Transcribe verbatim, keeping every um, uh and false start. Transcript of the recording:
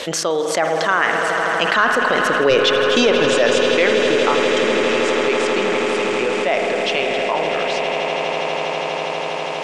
and sold several times, in consequence of which he had possessed very good opportunities of experiencing the effect of change of owners.